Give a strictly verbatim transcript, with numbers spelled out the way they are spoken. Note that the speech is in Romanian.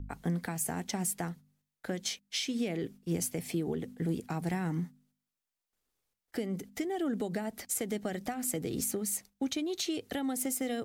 în casa aceasta, căci și el este fiul lui Avraam. Când tânărul bogat se depărtase de Isus, ucenicii rămăseseră